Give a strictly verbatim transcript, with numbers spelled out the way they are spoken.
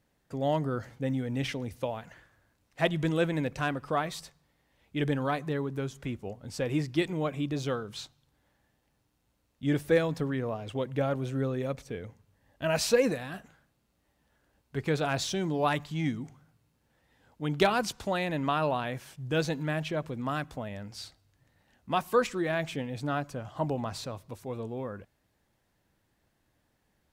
longer than you initially thought. Had you been living in the time of Christ, you'd have been right there with those people and said, he's getting what he deserves. You'd have failed to realize what God was really up to. And I say that because I assume, like you, when God's plan in my life doesn't match up with my plans, my first reaction is not to humble myself before the Lord.